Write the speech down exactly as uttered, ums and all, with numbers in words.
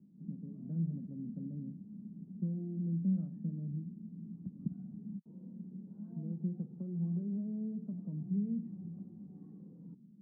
मैं तो डन है, मतलब निकलना ही है। तो मिलते हैं रास्ते में ही। वैसे चप्पल हो गई है सब कंप्लीट।